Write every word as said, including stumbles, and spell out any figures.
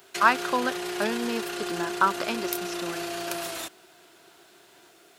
I call it Only a Fiddler after Andersen's story.